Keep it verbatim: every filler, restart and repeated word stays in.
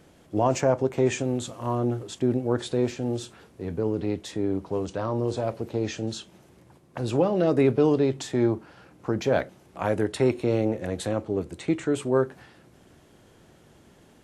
launch applications on student workstations, the ability to close down those applications, as well now the ability to project, either taking an example of the teacher's work,